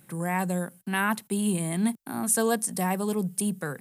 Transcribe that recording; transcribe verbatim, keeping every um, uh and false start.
rather not be in. Uh, so let's dive a little deeper